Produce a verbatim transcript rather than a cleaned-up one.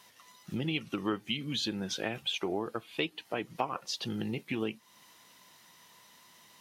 Many of the reviews in this app store are faked by bots to manipulate